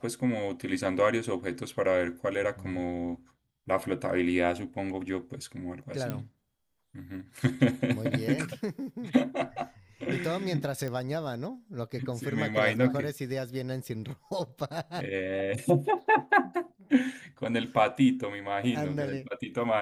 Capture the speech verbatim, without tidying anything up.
pues como utilizando varios objetos para ver cuál era como la flotabilidad, supongo yo, pues como algo así. Claro, Ujú. muy bien. Y todo mientras se bañaba, ¿no? Lo que Sí, me confirma que las imagino que... mejores ideas vienen sin ropa. eh, con el patito, me imagino, con el Ándale. patito